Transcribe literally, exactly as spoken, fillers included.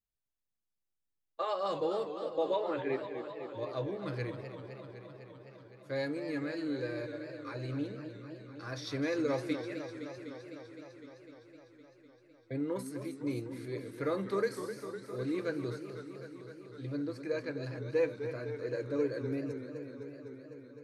اه اه بابا بابا مغربي. ابوه مغربي. فيمين يامال آه، على اليمين، على الشمال رافينيا، في النص في اتنين، في فران توريس وليفاندوسكي. ليفاندوسكي ده كان الهداف بتاع الدوري الألماني.